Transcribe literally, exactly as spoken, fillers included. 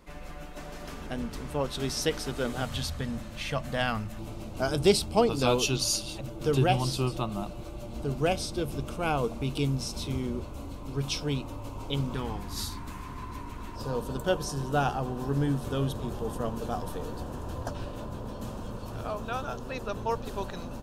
And unfortunately, six of them have just been shot down. Uh, at this point, Those though, the didn't rest, want to have done that. The rest of the crowd begins to retreat indoors. So, for the purposes of that, I will remove those people from the battlefield. Oh no, no, leave them. More people can